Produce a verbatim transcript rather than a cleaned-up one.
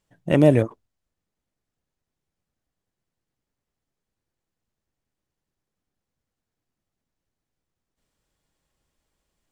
É melhor.